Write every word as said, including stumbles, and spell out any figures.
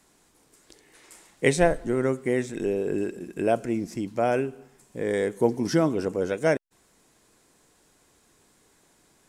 Esa yo creo que es la principal eh, conclusión que se puede sacar.